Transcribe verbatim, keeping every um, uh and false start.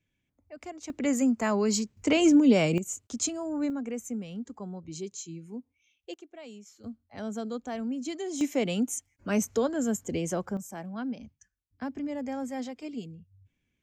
Eu quero te apresentar hoje três mulheres que tinham o emagrecimento como objetivo e que, para isso, elas adotaram medidas diferentes, mas todas as três alcançaram a meta. A primeira delas é a Jaqueline.